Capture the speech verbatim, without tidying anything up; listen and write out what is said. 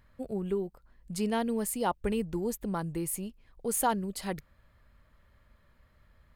ਉਹ ਲੋਕ ਜਿਨ੍ਹਾਂ ਨੂੰ ਅਸੀਂ ਆਪਣੇ ਦੋਸਤ ਮੰਨਦੇ ਸੀ, ਉਹ ਸਾਨੂੰ ਛੱਡ